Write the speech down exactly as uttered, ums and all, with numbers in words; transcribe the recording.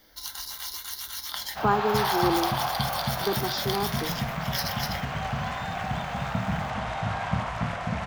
Павел Воля. Да пошла ты.